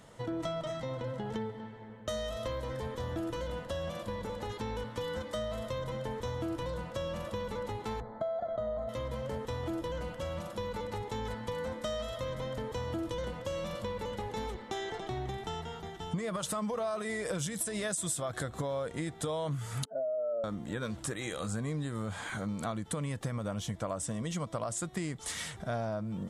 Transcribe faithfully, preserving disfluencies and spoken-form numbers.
Nije baš tambura, ali žice jesu svakako i to um, jedan trio zanimljiv, um, ali to nije tema današnjeg talasanja. Mi ćemo talasati um,